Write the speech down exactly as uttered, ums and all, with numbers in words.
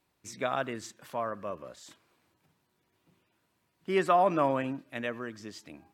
God is far above us. He is all-knowing and ever-existing.